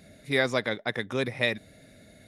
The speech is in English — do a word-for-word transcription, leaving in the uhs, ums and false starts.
He has like a like a good head